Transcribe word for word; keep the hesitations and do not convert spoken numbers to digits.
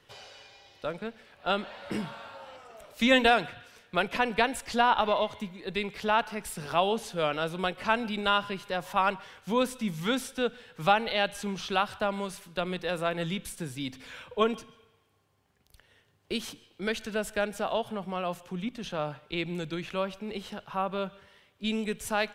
Danke. Ähm, vielen Dank. Man kann ganz klar aber auch die, den Klartext raushören. Also man kann die Nachricht erfahren, Wursti wüsste, wann er zum Schlachter muss, damit er seine Liebste sieht. Und ich möchte das Ganze auch nochmal auf politischer Ebene durchleuchten. Ich habe Ihnen gezeigt,